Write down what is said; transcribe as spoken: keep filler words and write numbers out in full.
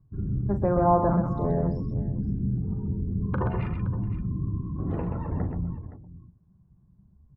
Because they were all downstairs.